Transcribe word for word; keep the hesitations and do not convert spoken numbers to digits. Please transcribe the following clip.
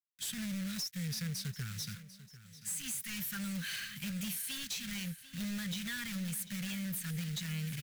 Sono rimaste senza casa. Sì, Stefano, è difficile immaginare un'esperienza del genere.